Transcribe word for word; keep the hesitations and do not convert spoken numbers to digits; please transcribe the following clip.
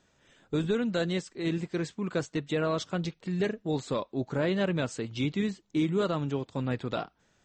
Өздөрүн Донецк элдик республикасы деп жаралашкан жиктилер болсо, Украина армиясы жети жүз элүү адамын жоготконун айтууда.